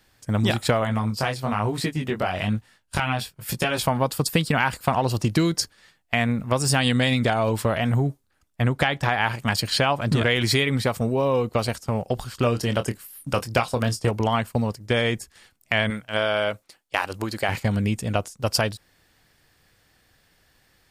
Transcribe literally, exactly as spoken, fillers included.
En dan moest ja. ik zo... En dan zei ze van, nou, hoe zit hij erbij? En ga nou eens, vertel eens van, wat, wat vind je nou eigenlijk van alles wat hij doet? En wat is nou je mening daarover? En hoe, en hoe kijkt hij eigenlijk naar zichzelf? En toen ja. realiseerde ik mezelf van, wow, ik was echt opgesloten in dat ik, dat ik dacht dat mensen het heel belangrijk vonden wat ik deed. En uh, ja, dat boeit ook eigenlijk helemaal niet. En dat, dat zij...